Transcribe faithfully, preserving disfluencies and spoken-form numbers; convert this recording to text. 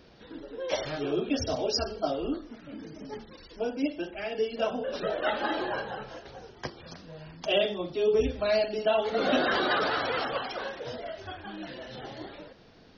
giữ cái sổ sanh tử mới biết được ai đi đâu. Em còn chưa biết mai em đi đâu nữa.